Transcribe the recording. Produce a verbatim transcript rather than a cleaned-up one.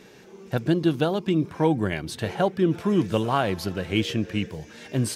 have been developing programs to help improve the lives of the Haitian people and